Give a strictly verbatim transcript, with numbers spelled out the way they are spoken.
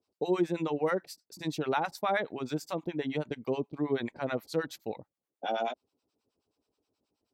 always in the works since your last fight? Was this something that you had to go through and kind of search for? Uh,